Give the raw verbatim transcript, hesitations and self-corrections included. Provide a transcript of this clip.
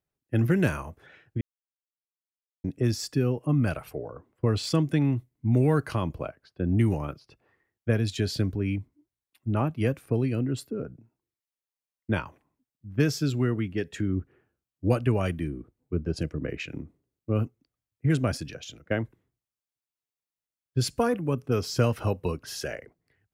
And for now, the is still a metaphor for something more complex and nuanced that is just simply not yet fully understood. Now, this is where we get to, what do I do with this information? Well, here's my suggestion, okay? Despite what the self-help books say,